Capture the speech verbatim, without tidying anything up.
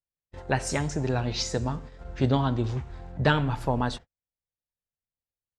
La science de l'enrichissement, je donne rendez-vous dans ma formation.